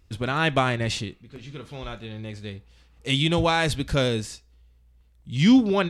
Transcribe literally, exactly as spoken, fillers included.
but I ain't buying that shit because you could have flown out there the next day. And you know why? It's because you want